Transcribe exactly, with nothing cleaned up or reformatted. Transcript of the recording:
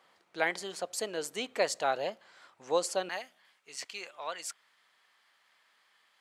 planet से जो सबसे नज़दीक का स्टार है वो सन है इसकी, और इस